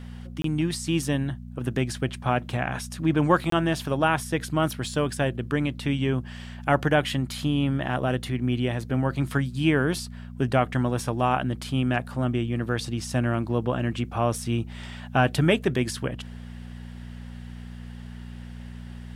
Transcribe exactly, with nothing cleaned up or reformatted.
the new season of the Big Switch podcast. We've been working on this for the last six months. We're so excited to bring it to you. Our production team at Latitude Media has been working for years with Doctor Melissa Lott and the team at Columbia University Center on Global Energy Policy uh, to make the Big Switch.